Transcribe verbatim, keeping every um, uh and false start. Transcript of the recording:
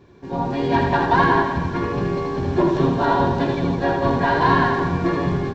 Vão me acabar, com chuva ou sem chuva, vou pra lá.